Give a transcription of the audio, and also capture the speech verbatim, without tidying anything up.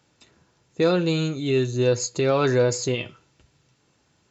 Feeling is still the same.